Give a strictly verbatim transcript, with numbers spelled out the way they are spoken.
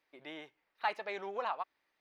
ดีใครจะไปรู้ล่ะว่า